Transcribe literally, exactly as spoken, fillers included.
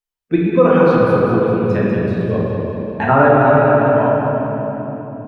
But you've got to have some sort of thought intentions as well. And I don't find that that well.